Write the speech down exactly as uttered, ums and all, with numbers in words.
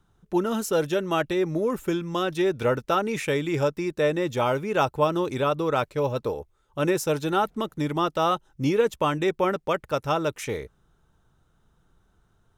પુનઃસર્જન માટે મૂળ ફિલ્મમાં જે દૃઢતાની શૈલી હતી તેને જાળવી રાખવાનો ઇરાદો રાખ્યો હતો અને સર્જનાત્મક નિર્માતા નીરજ પાંડે પણ પટકથા લખશે.